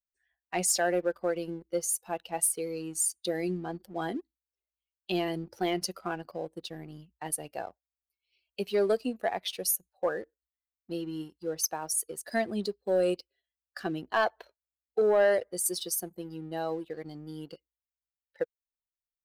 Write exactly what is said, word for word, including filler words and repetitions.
I started recording this podcast series during month one and plan to chronicle the journey as I go. If you're looking for extra support, maybe your spouse is currently deployed, coming up, or this is just something you know you're going to need